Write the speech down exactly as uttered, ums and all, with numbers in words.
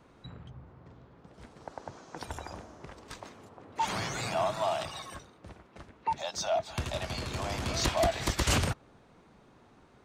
U A V online. Heads up. Enemy U A V spotted.